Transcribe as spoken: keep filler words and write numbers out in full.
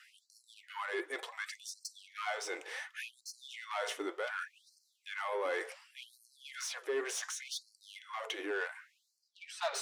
you know, implementing these lives and your lives for the better. You know, like, give us your favorite success. You'd love to hear it. You said